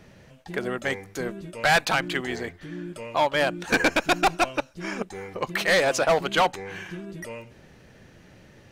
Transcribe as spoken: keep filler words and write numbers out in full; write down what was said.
Because it would make the bad time too easy. Oh man. Okay, that's a hell of a jump.